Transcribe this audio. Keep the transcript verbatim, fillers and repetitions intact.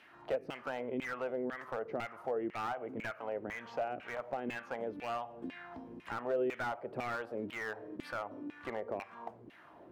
get something in your living room for a try before you buy, we can definitely arrange that. We have financing as well. I'm really about guitars and gear, so give me a call.